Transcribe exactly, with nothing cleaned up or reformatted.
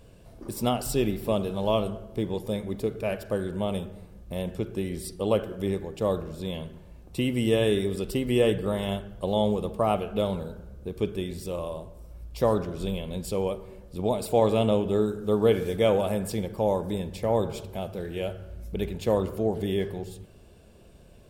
It's not city funded, and a lot of people think we took taxpayers' money and put these electric vehicle chargers in. T V A, it was a T V A grant along with a private donor that put these uh, chargers in. And so uh, as far as I know, they're they're ready to go. I hadn't seen a car being charged out there yet, but it can charge four vehicles.